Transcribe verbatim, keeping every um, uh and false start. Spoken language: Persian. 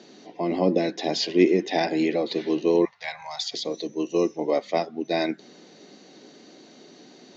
آنها در تسریع تغییرات بزرگ در مؤسسات بزرگ موفق بودند